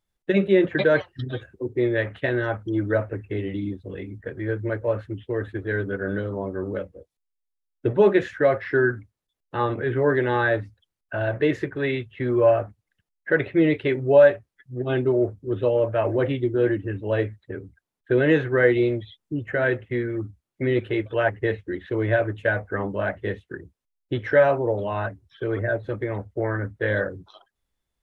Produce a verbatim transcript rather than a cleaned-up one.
I think the introduction is something that cannot be replicated easily because you might have some sources there that are no longer with us. The book is structured, um, is organized uh, basically to uh, try to communicate what Wendell was all about, what he devoted his life to. So in his writings, he tried to communicate Black history. So we have a chapter on Black history. He traveled a lot, so we have something on foreign affairs.